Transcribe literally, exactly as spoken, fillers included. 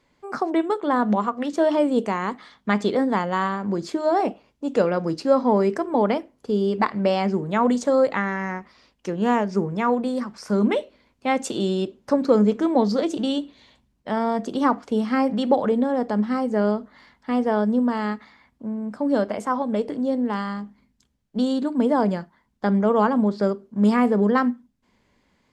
Không đến mức là bỏ học đi chơi hay gì cả, mà chỉ đơn giản là buổi trưa ấy, như kiểu là buổi trưa hồi cấp một ấy thì bạn bè rủ nhau đi chơi à, kiểu như là rủ nhau đi học sớm ấy. Thế là chị thông thường thì cứ một rưỡi chị đi. Ờ, chị đi học thì hai đi bộ đến nơi là tầm hai giờ hai giờ, nhưng mà ừm, không hiểu tại sao hôm đấy tự nhiên là đi lúc mấy giờ nhỉ, tầm đâu đó là một giờ, mười hai giờ bốn lăm.